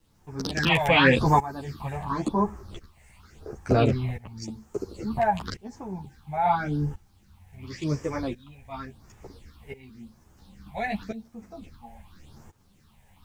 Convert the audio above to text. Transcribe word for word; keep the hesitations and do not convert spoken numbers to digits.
Pues era Sí, como fue. blanco para matar el color rojo. Claro. Eh, puta, eso, mal. Como dijimos el tema de la gimbal. Eh, bueno, estoy en